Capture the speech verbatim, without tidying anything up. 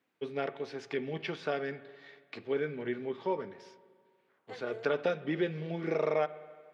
los narcos es que muchos saben que pueden morir muy jóvenes. O sea, tratan, viven muy rápido.